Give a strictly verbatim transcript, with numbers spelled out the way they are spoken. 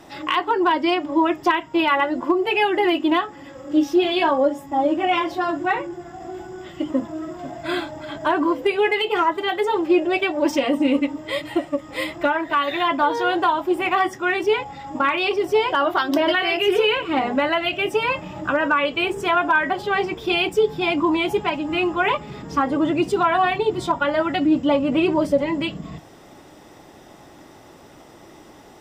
এখন বাজে ভোর চারটে আর আমি ঘুম থেকে উঠে দেখি না পিসির এই অবস্থা। এখানে আসো একবার। আর ঘুম থেকে উঠে দেখি হাতে হাতে সব ভিড় মেখে বসে আছে, কারণ কালকে রাত দশটা পর্যন্ত অফিসে কাজ করেছে, বাড়ি এসেছে, মেলা দেখেছে। হ্যাঁ মেলা দেখেছে, আমরা বাড়িতে এসেছি আবার বারোটার সময় এসে খেয়েছি, খেয়ে ঘুমিয়েছি প্যাকিং ট্যাকিং করে, সাজুগুজু কিছু করা হয়নি। তো সকালে উঠে ভিড় লাগিয়ে দেখি বসে দেখ